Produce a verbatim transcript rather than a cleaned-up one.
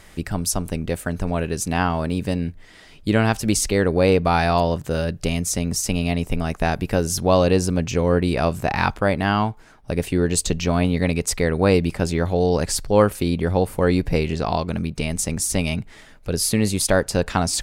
become something different than what it is now. And even you don't have to be scared away by all of the dancing, singing, anything like that, because while it is a majority of the app right now, like if you were just to join, you're going to get scared away because your whole Explore feed, your whole For You page is all going to be dancing, singing. But as soon as you start to kind of